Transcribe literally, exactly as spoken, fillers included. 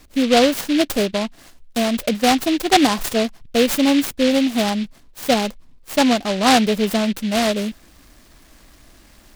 He rose from the table, and, advancing to the master, basin and spoon in hand, said, somewhat alarmed at his own temerity,